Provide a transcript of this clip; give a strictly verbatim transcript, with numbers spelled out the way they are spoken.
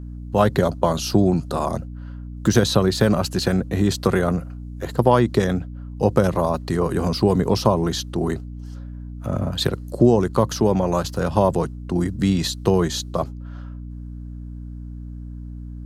vaikeampaan suuntaan. Kyseessä oli sen asti sen historian ehkä vaikein operaatio, johon Suomi osallistui. Siellä kuoli kaksi suomalaista ja haavoittui viisitoista.